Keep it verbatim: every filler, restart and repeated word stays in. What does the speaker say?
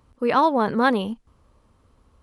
We all want money.